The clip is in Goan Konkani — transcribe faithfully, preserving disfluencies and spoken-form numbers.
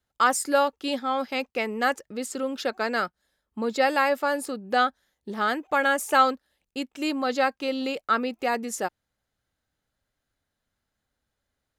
आसलो की हांव हें केन्नाच विसरूंक शकना म्हज्या लायफान सुद्दां ल्हानपणा सावन इतली मजा केल्ली आमी त्या दिसा